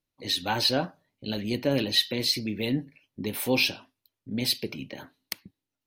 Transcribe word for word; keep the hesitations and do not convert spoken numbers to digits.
Es basa en la dieta de l'espècie vivent de fossa més petita.